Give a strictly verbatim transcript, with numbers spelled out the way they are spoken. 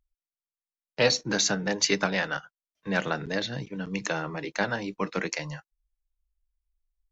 És d'ascendència italiana, neerlandesa i una mica americana i porto-riquenya.